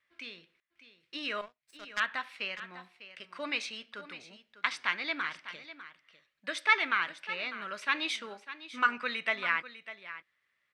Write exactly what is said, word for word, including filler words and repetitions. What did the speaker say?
Io sono nata a Fermo, che come ci hitto tu, a sta nelle Marche. Dove sta le Marche? Non lo sa nessuno, manco l'italiano.